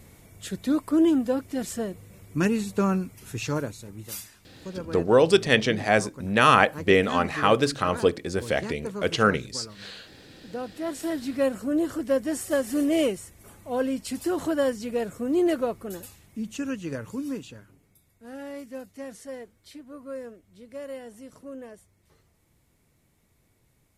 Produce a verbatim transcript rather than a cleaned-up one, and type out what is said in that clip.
چطور کنیم دکتر صاحب؟ مریض دان فشار عصبی داره. The world's attention has not been on how this conflict is affecting attorneys. دکتر صاحب جگرخونی خود دست از اون نیست. آلی چطور خود از جگرخونی نگاه کنه؟ این چرا جگرخون میشه؟ ای دکتر صاحب چی بگویم؟ جگر از این خون است.